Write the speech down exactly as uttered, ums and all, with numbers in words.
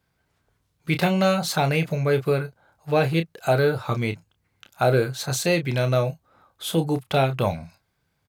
बिथांना सानै फंबायफोर वाहिद आरो हामिद आरो सासे बिनानाव शगुफ्ता दं।